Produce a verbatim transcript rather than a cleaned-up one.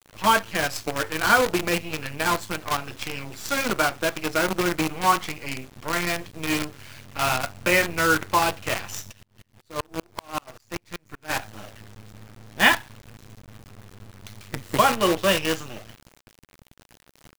podcast for it, and I will be making an announcement on the channel soon about that because I'm going to be launching a brand new uh, Band Nerd podcast. So uh, stay tuned for that. But that fun little thing, isn't it?